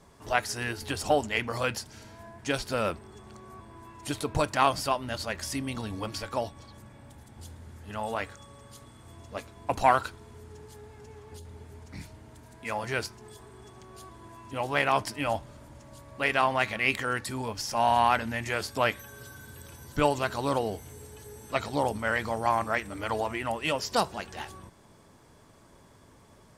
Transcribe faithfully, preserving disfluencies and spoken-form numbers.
plexes, just whole neighborhoods, just to, just to put down something that's like seemingly whimsical. You know, like, like a park. You know, just, you know, lay down, you know, lay down like an acre or two of sod, and then just like build like a little, like a little merry-go-round right in the middle of it. You know, you know, stuff like that.